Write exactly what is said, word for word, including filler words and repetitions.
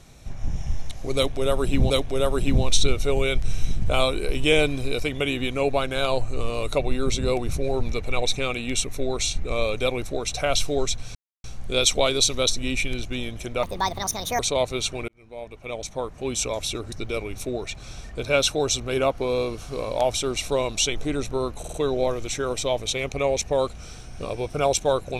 whatever he whatever he wants to fill in. Now, again, I think many of you know by now, uh, a couple years ago we formed the Pinellas County Use of Force, uh, Deadly Force Task Force. That's why this investigation is being conducted by the Pinellas County Sheriff's Office when it involved a Pinellas Park police officer who's the deadly force. The task force is made up of uh, officers from Saint Petersburg, Clearwater, the Sheriff's Office, and Pinellas Park. Uh, but Pinellas Park will